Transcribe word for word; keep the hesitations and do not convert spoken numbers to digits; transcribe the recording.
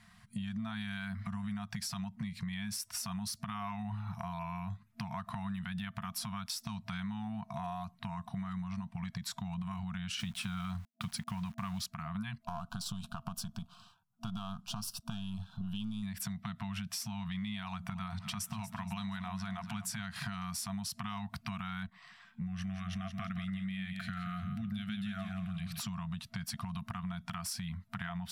Jedna je rovina tých samotných miest, samospráv a to, ako oni vedia pracovať s tou témou a to, akú majú možno politickú odvahu riešiť tú cyklodopravu správne a aké sú ich kapacity. Teda časť tej viny, nechcem úplne použiť slovo viny, ale teda časť toho problému je naozaj na pleciach samospráv, ktoré možno až na pár výnimiek buď nevedia, alebo nechcú robiť tie cyklodopravné trasy priamo v